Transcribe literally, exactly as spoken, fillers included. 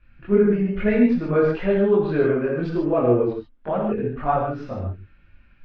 It would have been plain to the most casual observer that Mister Waller was fond and proud of his son.